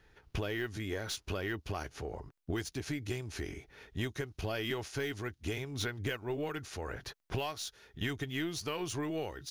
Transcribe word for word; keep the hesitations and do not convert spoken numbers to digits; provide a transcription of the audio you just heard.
Player V S Player Platform. With Defeat Game Fee, you can play your favorite games and get rewarded for it. Plus, you can use those rewards